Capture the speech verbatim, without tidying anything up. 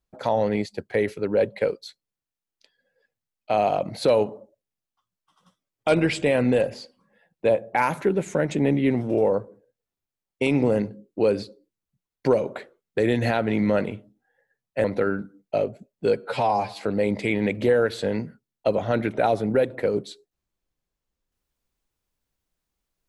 colonies to pay for the redcoats. Um, so understand this, that after the French and Indian War, England was broke. They didn't have any money. And a third of the cost for maintaining a garrison of one hundred thousand redcoats